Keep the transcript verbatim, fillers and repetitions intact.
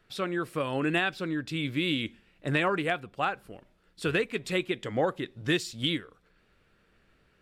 on your phone and apps on your T V, and they already have the platform. So they could take it to market this year.